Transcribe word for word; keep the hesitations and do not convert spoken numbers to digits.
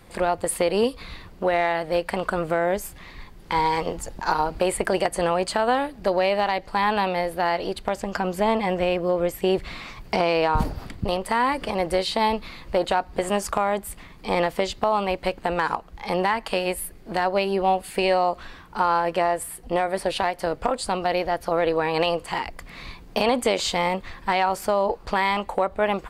throughout the city where they can converse and uh, basically get to know each other. The way that I plan them is that each person comes in and they will receive a uh, name tag. In addition, they drop business cards in a fishbowl and they pick them out. In that case, that way you won't feel, uh, I guess, nervous or shy to approach somebody that's already wearing a name tag. In addition, I also plan corporate and